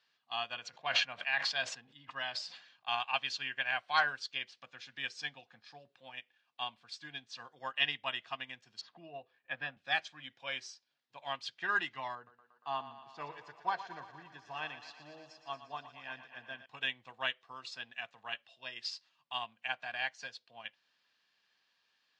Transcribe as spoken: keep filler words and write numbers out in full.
uh, that it's a question of access and egress. Uh, obviously, you're going to have fire escapes, but there should be a single control point um, for students or, or anybody coming into the school, and then that's where you place the armed security guard. Um, so it's a question of redesigning schools on one hand and then putting the right person at the right place um, at that access point.